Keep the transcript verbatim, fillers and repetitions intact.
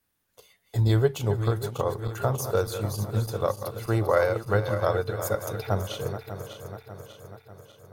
In the original protocol, transfers use an interlocked, three-wire, ready-valid accepted handshake.